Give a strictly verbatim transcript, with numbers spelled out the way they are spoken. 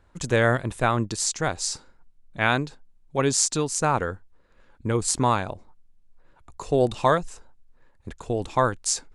there and found distress, and, what is still sadder, no smile, a cold hearth and cold hearts.